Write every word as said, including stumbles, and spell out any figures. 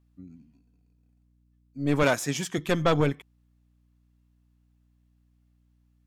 Mais voilà, c'est juste que Kemba Walker